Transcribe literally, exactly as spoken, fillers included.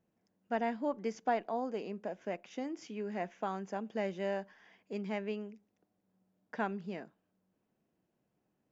But I hope despite all the imperfections you have found some pleasure in having come here.